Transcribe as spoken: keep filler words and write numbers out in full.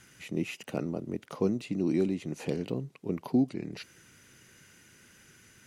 Nicht kann man mit kontinuierlichen Feldern und Kugeln